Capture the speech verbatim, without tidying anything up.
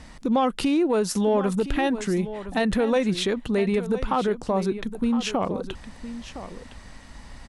The Marquis was Lord of the Pantry, and her ladyship Lady of the Powder Closet to Queen Charlotte.